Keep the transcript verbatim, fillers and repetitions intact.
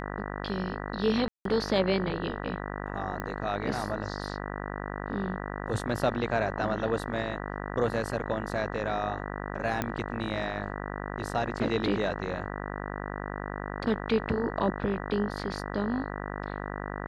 Okay, ये है Windows seven है ये। हाँ देखा आ गया ना, मतलब उसमें सब लिखा रहता है, मतलब उसमें प्रोसेसर कौन सा है तेरा, रैम कितनी है, ये सारी चीज़ें लिखी आती है। Thirty two operating system